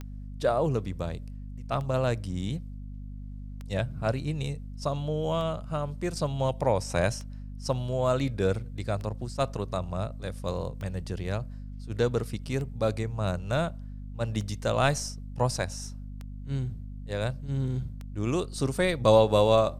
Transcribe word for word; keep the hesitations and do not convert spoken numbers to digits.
jauh lebih baik. Ditambah lagi ya, hari ini semua hampir semua proses, semua leader di kantor pusat terutama level manajerial sudah berpikir bagaimana mendigitalize proses. Hmm. Ya kan? Hmm. Dulu survei bawa-bawa